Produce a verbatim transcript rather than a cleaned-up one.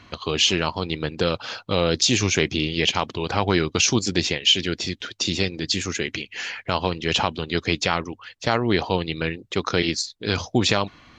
合适，然后你们的呃技术水平也差不多，它会有一个数字的显示，就体体现你的技术水平，然后你觉得差不多，你就可以加入，加入以后你们就可以呃互相